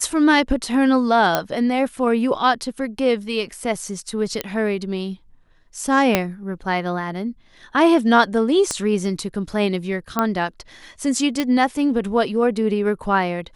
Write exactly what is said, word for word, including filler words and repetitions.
from my paternal love, and therefore you ought to forgive the excesses to which it hurried me." "Sire," replied Aladdin, "I have not the least reason to complain of your conduct, since you did nothing but what your duty required.